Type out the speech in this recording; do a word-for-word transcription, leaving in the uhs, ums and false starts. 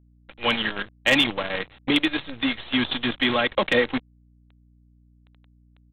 one year anyway. Maybe this is the excuse to just be like, okay, if we